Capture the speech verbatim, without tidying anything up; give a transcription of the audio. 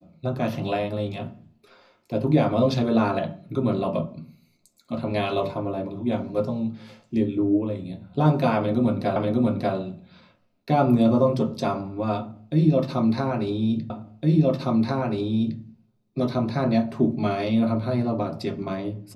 ร่างกายแข็งแรงอะไรอย่างเงี้ยแต่ทุกอย่างมันต้องใช้เวลาแหละมันก็เหมือนเราแบบเราทำงานเราทำอะไรมันทุกอย่างมันก็ต้องเรียนรู้อะไรอย่างเงี้ยร่างกายมันก็เหมือนกันมันก็เหมือนกันกล้ามเนื้อก็ต้องจดจำว่าเอ้ยเราทำท่านี้เอ้ยเราทำท่านี้เราทำท่าเนี้ยถูกไหมเราทำท่านี้เราบาดเจ็บไหมส